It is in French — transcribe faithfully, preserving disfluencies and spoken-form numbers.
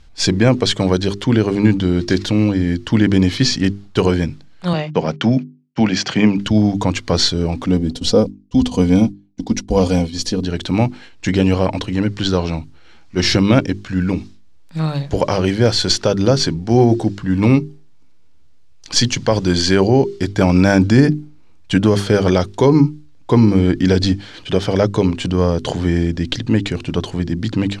c'est bien parce qu'on va dire tous les revenus de Téton et tous les bénéfices, ils te reviennent. Ouais. Tu auras tout, tous les streams, tout quand tu passes en club et tout ça, tout te revient. Du coup, tu pourras réinvestir directement. Tu gagneras, entre guillemets, plus d'argent. Le chemin est plus long. Ouais. Pour arriver à ce stade-là, c'est beaucoup plus long. Si tu pars de zéro et tu es en indé, tu dois faire la com, comme euh, il a dit, tu dois faire la com, tu dois trouver des clipmakers, tu dois trouver des beatmakers.